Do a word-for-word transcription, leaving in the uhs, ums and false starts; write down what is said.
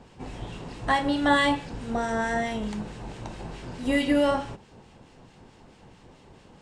I mean my mind. You, you.